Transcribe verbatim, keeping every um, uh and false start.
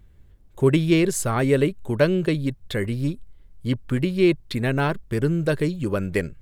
கொடியேர் சாயலைக் குடங்கையிற் றழீஇப் பிடியேற் றினனார் பெருந்தகை யுவந்தென்